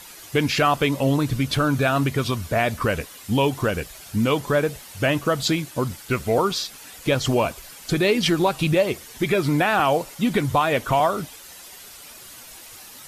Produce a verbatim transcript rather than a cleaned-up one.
Been shopping only to be turned down because of bad credit, low credit, no credit, bankruptcy, or divorce? Guess what? Today's your lucky day, because now you can buy a car